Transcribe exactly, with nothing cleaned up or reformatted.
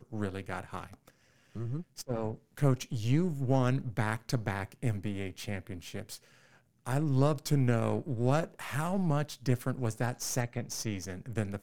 really got high. Mm-hmm. So, Coach, you've won back-to-back N B A championships. I'd love to know what, how much different was that second season than the